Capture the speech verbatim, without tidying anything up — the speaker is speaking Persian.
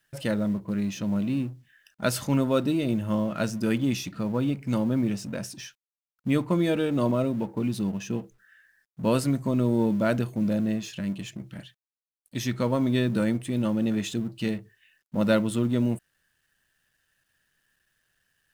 کردن به کره شمالی، از خانواده اینها از دایی ایشیکاوا یک نامه میرسه دستشون. میوکو میاره نامه رو با کلی ذوق و شوق باز میکنه و بعد خوندنش رنگش میپره. ایشیکاوا میگه داییم توی نامه نوشته بود که مادر بزرگمون